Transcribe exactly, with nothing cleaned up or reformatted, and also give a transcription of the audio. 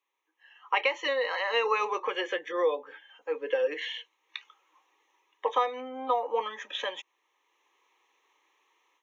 I guess it, it will because it's a drug overdose, but I'm not one hundred percent sure.